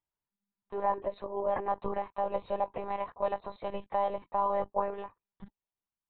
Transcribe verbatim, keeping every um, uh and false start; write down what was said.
Durante su gubernatura estableció la primera escuela socialista del estado de Puebla.